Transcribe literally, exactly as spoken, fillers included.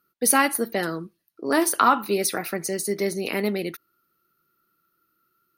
Besides the film, less obvious references to Disney animated